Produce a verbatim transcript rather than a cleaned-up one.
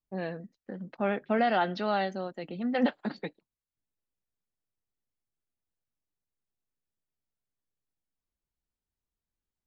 네, 벌, 벌레를 안 좋아해서 되게 힘들더라고요.